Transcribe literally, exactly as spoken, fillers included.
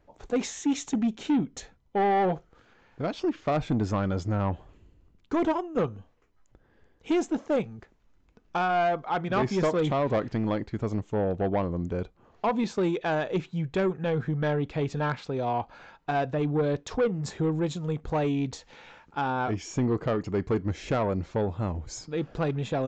they cease to be cute. Or they're actually fashion designers now. Good on them. Here's the thing. Uh, I mean, they obviously... They stopped child acting like two thousand four. Well, one of them did. Obviously, uh, if you don't know who Mary-Kate and Ashley are, uh, they were twins who originally played... Uh, a single character. They played Michelle in Full House. They played Michelle